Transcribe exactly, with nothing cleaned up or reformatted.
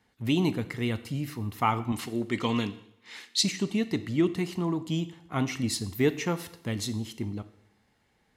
weniger kreativ und farbenfroh begonnen. Sie studierte Biotechnologie, anschließend Wirtschaft, weil sie nicht im Labor